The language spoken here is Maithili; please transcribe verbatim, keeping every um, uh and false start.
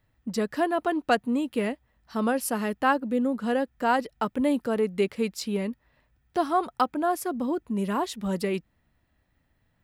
जखन अपन पत्नीकेँ हमर सहायताक बिनु घरक काज अपनहि करैत देखैत छियनि तँ हम अपनासँ बहुत निराश भऽ जाइत छी।